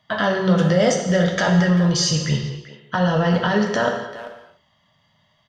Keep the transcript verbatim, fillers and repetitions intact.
al nord-est del cap del municipi, a la vall alta